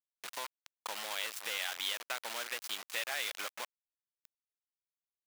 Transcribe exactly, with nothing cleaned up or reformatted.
cómo es de abierta, cómo es de sincera y lo,